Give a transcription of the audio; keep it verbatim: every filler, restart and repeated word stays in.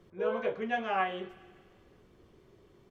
เรื่องมันเกิดขึ้นยังไง